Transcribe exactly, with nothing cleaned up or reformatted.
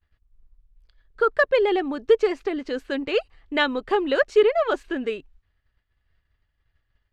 కుక్కపిల్లల ముద్దు చేష్టలు చూస్తుంటే నా ముఖంలో చిరునవ్వొస్తుంది.